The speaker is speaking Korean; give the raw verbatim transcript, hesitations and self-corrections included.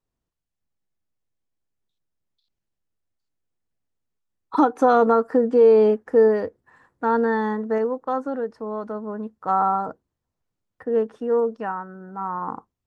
맞아, 나 그게 그 나는 외국 가수를 좋아하다 보니까 그게 기억이 안 나.